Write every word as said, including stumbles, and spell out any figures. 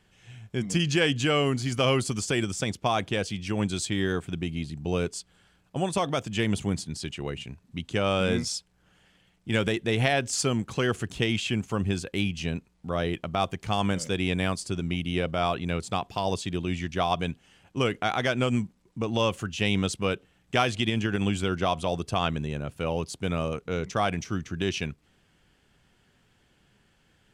T J Jones, he's the host of the State of the Saints podcast. He joins us here for the Big Easy Blitz. I want to talk about the Jameis Winston situation because, mm-hmm. you know, they, they had some clarification from his agent, right, about the comments right. that he announced to the media about, you know, it's not policy to lose your job. And, look, I, I got nothing but love for Jameis, but guys get injured and lose their jobs all the time in the N F L. It's been a, a tried and true tradition.